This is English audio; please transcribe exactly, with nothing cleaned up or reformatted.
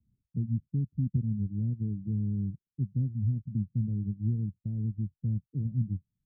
but you still keep it on a level where it doesn't have to be somebody that really follows this stuff or understands